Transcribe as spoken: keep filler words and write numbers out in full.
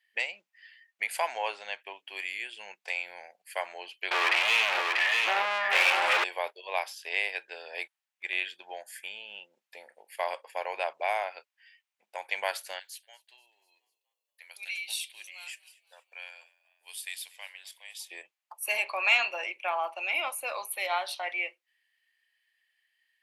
bem, bem famosa, né, pelo turismo. Tem o famoso Pelourinho, tem o Elevador Lacerda, a Igreja do Bonfim, tem o Farol da Barra. Então tem bastantes pontos, tem bastante turísticos, pontos turísticos, né? Dá pra você e sua família se conhecerem. Você recomenda ir pra lá também ou você, ou você acharia